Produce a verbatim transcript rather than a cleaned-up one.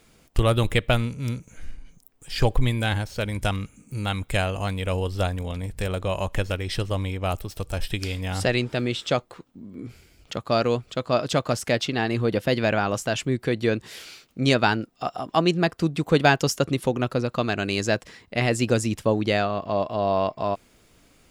tulajdonképpen sok mindenhez szerintem nem kell annyira hozzányúlni. Tényleg a, a kezelés az, ami változtatást igényel. Szerintem is csak, csak arról, csak, a, csak azt kell csinálni, hogy a fegyverválasztás működjön. Nyilván, a, amit meg tudjuk, hogy változtatni fognak, az a kameranézet. Ehhez igazítva ugye a, a, a, a